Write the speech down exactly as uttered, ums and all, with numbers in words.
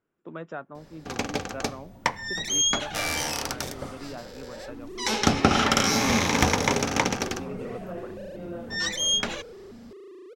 तो मैं चाहता हूँ कि जो भी मैं कर रहा हूँ सिर्फ एक तरफ उधर ही आगे बढ़ता जाऊँ, जरूरत ना पड़े।